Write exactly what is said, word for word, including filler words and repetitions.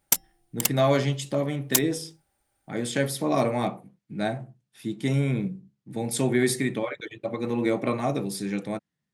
No final a gente estava em três, aí os chefes falaram, ah, né, fiquem, vão dissolver o escritório, que a gente tá pagando aluguel para nada, vocês já estão aqui.